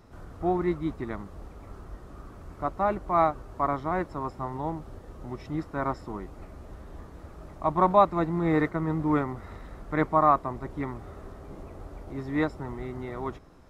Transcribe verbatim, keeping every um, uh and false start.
По вредителям. Катальпа поражается в основном мучнистой росой. Обрабатывать мы рекомендуем препаратом таким известным и не очень